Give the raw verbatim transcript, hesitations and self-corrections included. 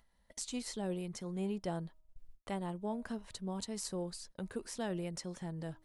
Stew slowly until nearly done. Then add one cup of tomato sauce and cook slowly until tender.